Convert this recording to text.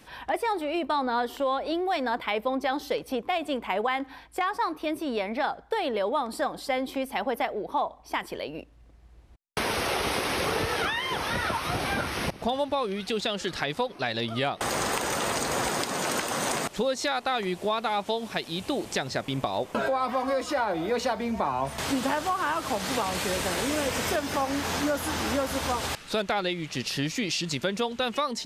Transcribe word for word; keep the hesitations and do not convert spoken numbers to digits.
而气象局预报呢说，因为呢台风将水汽带进台湾，加上天气炎热，对流旺盛，山区才会在午后下起雷雨。 狂风暴雨就像是台风来了一样，除了下大雨、刮大风，还一度降下冰雹。刮风又下雨又下冰雹，比台风还要恐怖吧？我觉得，因为阵风又是雨又是风。虽然大雷雨只持续十几分钟，但放弃